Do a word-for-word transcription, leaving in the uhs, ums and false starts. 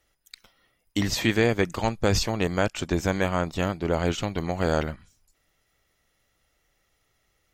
Il suivait avec grande passion les matchs des Amérindiens de la région de Montréal.